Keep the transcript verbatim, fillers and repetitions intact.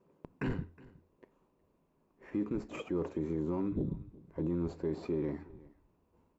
фитнес четвертый сезон одиннадцатая серия